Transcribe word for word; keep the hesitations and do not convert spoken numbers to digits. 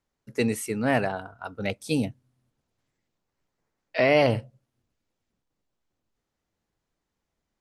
Tennessee, não era a, a bonequinha? É,